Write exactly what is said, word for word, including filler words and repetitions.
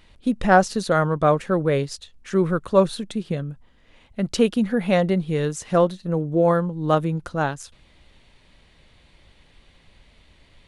He passed his arm about her waist, drew her closer to him, and taking her hand in his, held it in a warm, loving clasp.